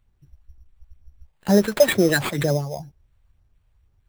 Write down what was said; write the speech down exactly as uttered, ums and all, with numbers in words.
Ale to też nie zawsze działało.